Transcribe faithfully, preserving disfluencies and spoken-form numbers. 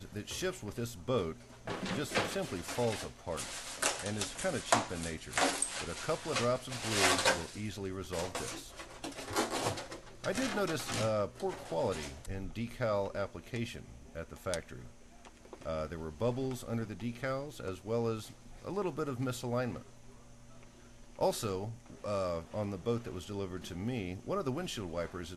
that ships with this boat just simply falls apart and is kind of cheap in nature, but a couple of drops of glue will easily resolve this. I did notice uh, poor quality in decal application at the factory. Uh, there were bubbles under the decals as well as a little bit of misalignment. Also, uh, on the boat that was delivered to me, one of the windshield wipers